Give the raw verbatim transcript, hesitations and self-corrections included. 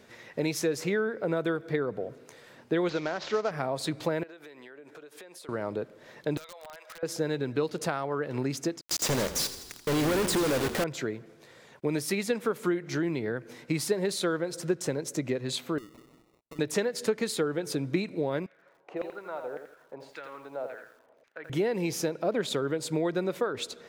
And he says, "Hear another parable. There was a master of a house who planted a vineyard and put a fence around it, and dug a wine press in it, and built a tower and leased it to tenants. And he went into another country. When the season for fruit drew near, he sent his servants to the tenants to get his fruit. The tenants took his servants and beat one, killed another, and stoned another. Again, he sent other servants more than the first,